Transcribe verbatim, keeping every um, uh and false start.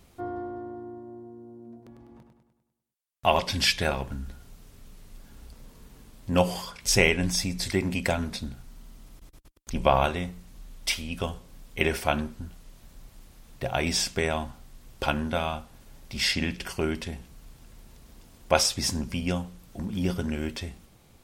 Artensterben. Noch zählen sie zu den Giganten. Die Wale, Tiger, Elefanten, der Eisbär, Panda, die Schildkröte. Was wissen wir um ihre Nöte?